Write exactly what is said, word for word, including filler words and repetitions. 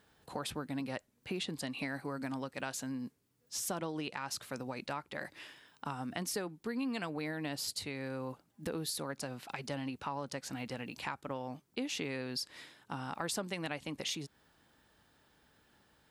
Of course, we're going to get patients in here who are going to look at us and subtly ask for the white doctor. Um, and so bringing an awareness to those sorts of identity politics and identity capital issues uh, are something that I think that she's